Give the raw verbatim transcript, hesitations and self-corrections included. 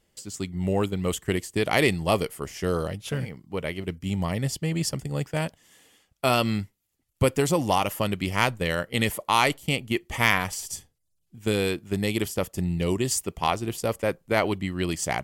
Justice League more than most critics did. I didn't love it for sure. I sure. would I give it a B minus, maybe something like that. Um, but there's a lot of fun to be had there, and if I can't get past the the negative stuff to notice the positive stuff, that that would be really sad